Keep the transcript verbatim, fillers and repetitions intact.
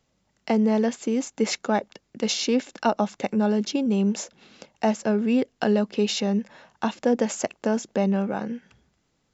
analysts described the shift out of technology names as A reallocation after the sector's banner run